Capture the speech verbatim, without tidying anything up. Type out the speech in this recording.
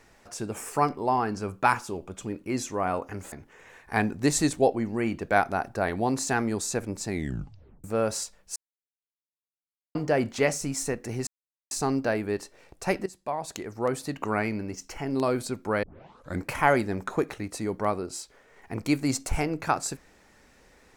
to the front lines of battle between Israel and Philistine. And this is what we read about that day. First Samuel seventeen, verse seven. One day Jesse said to his son David, "Take this basket of roasted grain and these ten loaves of bread and carry them quickly to your brothers, and give these ten cuts of